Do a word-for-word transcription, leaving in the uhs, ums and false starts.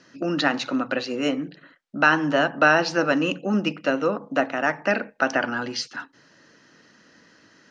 uns anys com a president, Banda va esdevenir un dictador de caràcter paternalista.